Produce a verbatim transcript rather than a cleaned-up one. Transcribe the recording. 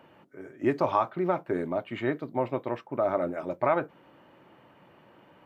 je to háklivá téma, čiže je to možno trošku na hrane, ale práve